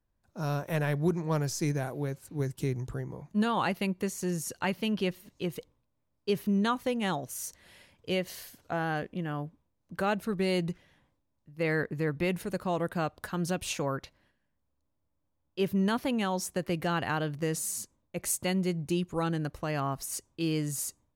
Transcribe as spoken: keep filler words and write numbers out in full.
Uh, and I wouldn't want to see that with, with Cayden Primeau. No, I think this is, I think if, if, if nothing else, if, uh, you know, God forbid their, their bid for the Calder Cup comes up short, if nothing else that they got out of this extended deep run in the playoffs is